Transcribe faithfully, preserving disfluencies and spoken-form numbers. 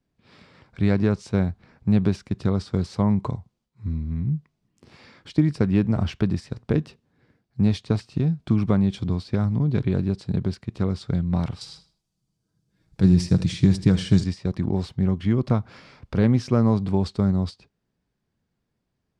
Riadiace nebeské teleso je slnko. Mhm. štyridsaťjeden až päťdesiatpäť. Nešťastie, túžba niečo dosiahnuť a riadiace nebeské teleso je Mars. päťdesiaty šiesty až šesťdesiaty ôsmy rok života. Premyslenosť, dôstojnosť.